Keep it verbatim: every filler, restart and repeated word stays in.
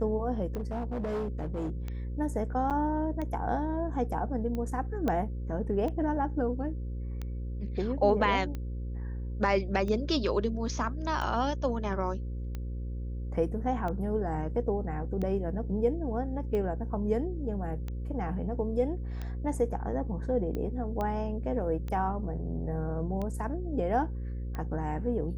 tour thì tôi sẽ không có đi, tại vì nó sẽ có nó chở hay chở mình đi mua sắm đó bạn. Trời ơi, tôi ghét cái đó lắm luôn á. Kiểu Ủa bà á. bà bà dính cái vụ đi mua sắm đó ở tour nào rồi? Thì tôi thấy hầu như là cái tour nào tôi đi là nó cũng dính luôn á. Nó kêu là nó không dính nhưng mà cái nào thì nó cũng dính. Nó sẽ chở tới một số địa điểm tham quan, cái rồi cho mình uh, mua sắm vậy đó. Hoặc là ví dụ